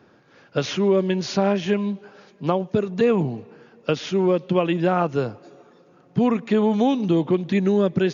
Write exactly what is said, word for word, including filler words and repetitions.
A sua mensagem não perdeu a sua atualidade, porque o mundo continua